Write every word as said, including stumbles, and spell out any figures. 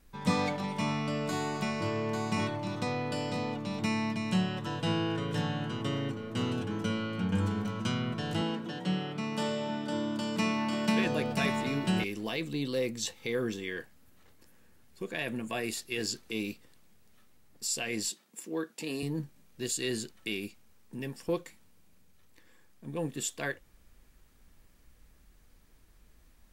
Today I'd like to tie for you a Lively Legs hare's ear. The hook I have in the vise is a size fourteen. This is a nymph hook. I'm going to start